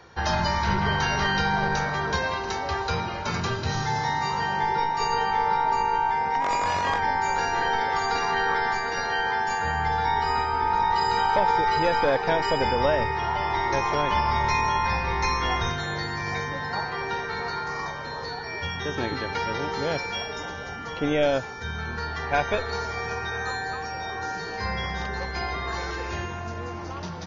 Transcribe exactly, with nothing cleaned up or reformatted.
He has to account for the delay. That's right. Does make a difference, doesn't it? Yeah. Can you uh, half it?